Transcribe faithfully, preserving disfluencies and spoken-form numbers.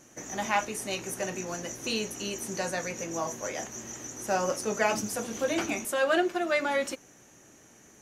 And a happy snake is going to be one that feeds, eats, and does everything well for you. So let's go grab some stuff to put in here. So I went and put away my routine.